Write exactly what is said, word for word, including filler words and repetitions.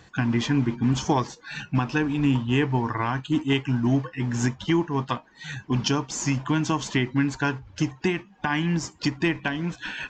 Condition becomes false. मतलब इन्हें ये बोल रहा कि एक लूप एग्जीक्यूट होता जब सीक्वेंस ऑफ स्टेटमेंट्स का कितने टाइम्स जितने टाइम्स